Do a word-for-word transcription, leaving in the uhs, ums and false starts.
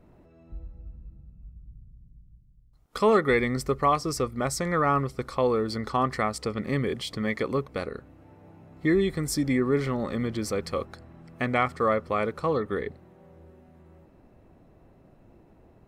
Color grading is the process of messing around with the colors and contrast of an image to make it look better. Here you can see the original images I took, and after I applied a color grade.